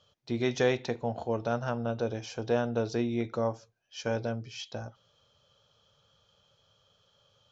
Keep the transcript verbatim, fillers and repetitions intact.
دیگه جای تکون خوردن هم نداره، شده اندازه یه گاو، شایدم بیشتر.